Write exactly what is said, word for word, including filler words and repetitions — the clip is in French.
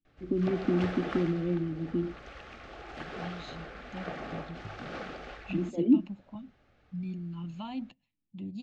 C'est connu celui que tu aimerais visiter. Je ne sais pas pourquoi, mais la vibe de l'île